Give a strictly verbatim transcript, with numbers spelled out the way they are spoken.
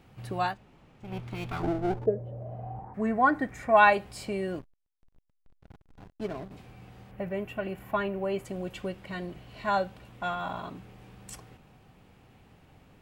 to facilitate our research. We want to try to, you know, eventually find ways in which we can help um,